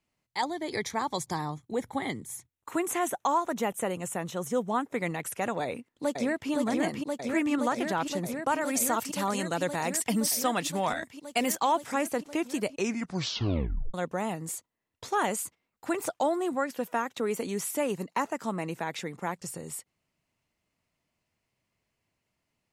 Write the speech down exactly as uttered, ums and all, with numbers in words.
Elevate your travel style with Quince. Quince has all the jet-setting essentials you'll want for your next getaway, like right. European like linen, Europe, like premium like luggage European, options, like buttery like soft European, Italian European, leather like bags, European, and like so much more. Like and is all priced at fifty to eighty percent brands. Plus, Quince only works with factories that use safe and ethical manufacturing practices.